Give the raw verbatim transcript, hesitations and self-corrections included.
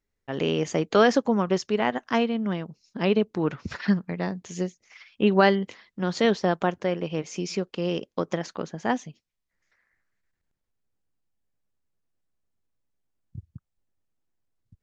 naturaleza y todo eso como respirar aire nuevo, aire puro, ¿verdad? Entonces, igual, no sé, usted aparte del ejercicio, ¿qué otras cosas hace?